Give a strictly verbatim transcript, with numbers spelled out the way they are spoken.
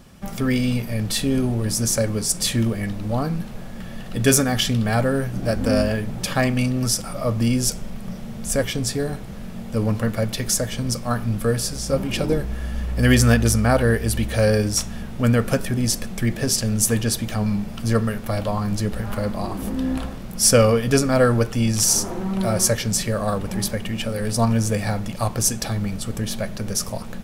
three and two, whereas this side was two and one. It doesn't actually matter that the timings of these sections here, the one point five tick sections, aren't inverses of each other. And the reason that doesn't matter is because when they're put through these three pistons, they just become zero point five on, zero point five off. So it doesn't matter what these uh, sections here are with respect to each other, as long as they have the opposite timings with respect to this clock.